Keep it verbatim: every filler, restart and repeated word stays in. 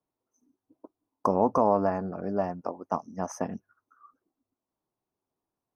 嗰個靚女靚到揼一聲